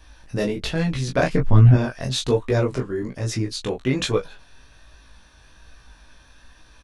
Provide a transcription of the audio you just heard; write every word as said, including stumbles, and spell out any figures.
and then he turned his back upon her and stalked out of the room as he had stalked into it.